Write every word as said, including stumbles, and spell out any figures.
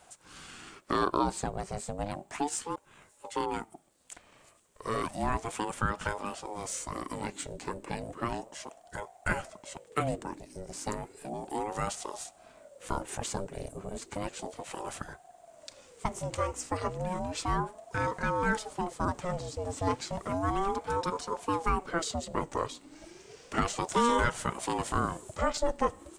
Uh, also with his winning placement, which I know uh, you're the favorite candidate in this uh, election campaign, right? Should, uh, should anybody in the Senate and universities vote for somebody whose connections are Finifer? Vincent, thanks for having me on your show. Um, I'm not a Finifer candidate in this election. I'm running independent, so I feel very passionate about that. Passionate, isn't it, for Finifer? Passionate that